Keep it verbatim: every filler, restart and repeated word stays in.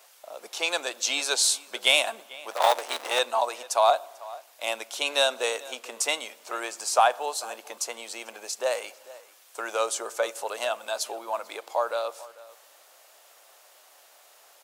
Uh, the kingdom that Jesus began with all that he did and all that he taught, and the kingdom that he continued through his disciples and that he continues even to this day through those who are faithful to him. And that's what we want to be a part of.